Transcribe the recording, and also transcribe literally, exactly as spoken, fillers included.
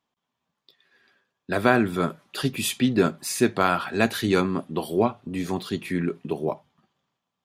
La valve tricuspide sépare l'atrium droit du ventricule droit.